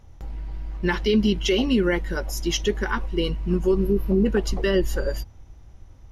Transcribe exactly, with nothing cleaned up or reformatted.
Nachdem die Jamie Records die Stücke ablehnten, wurden sie von Liberty Bell veröffentlicht.